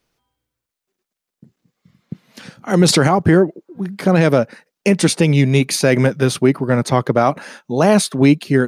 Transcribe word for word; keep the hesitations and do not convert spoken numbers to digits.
All right, Mister Halp here. We kind of have a interesting, unique segment this week. We're going to talk about last week here